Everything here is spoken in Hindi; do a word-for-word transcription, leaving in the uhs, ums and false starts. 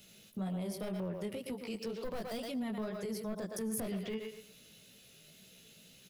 मैंने इस बार बर्थडे पे, क्योंकि तुझको पता है कि मैं बर्थडे बहुत अच्छे से सेलिब्रेट